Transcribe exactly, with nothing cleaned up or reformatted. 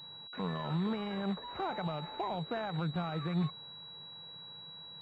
Oh man, talk about false advertising.